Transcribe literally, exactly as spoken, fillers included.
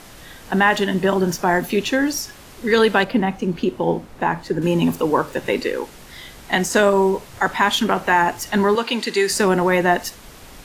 imagine and build inspired futures, really by connecting people back to the meaning of the work that they do. And so are passionate about that, and we're looking to do so in a way that